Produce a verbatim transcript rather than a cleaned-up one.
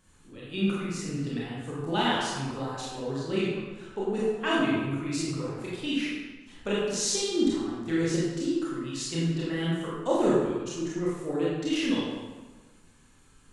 an increase in the demand for glass, and glass lowers labor, but without an increase in gratification. But at the same time, there is a decrease in the demand for other goods which would afford additional